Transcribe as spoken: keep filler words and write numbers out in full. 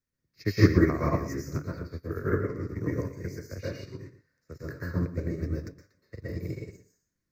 Chicory coffee is sometimes preferred over real estate, especially for the accompaniment of beignets.